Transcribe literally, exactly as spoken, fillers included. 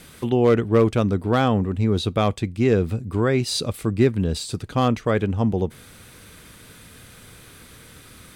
The Lord wrote on the ground when he was about to give grace of forgiveness to the contrite and humble of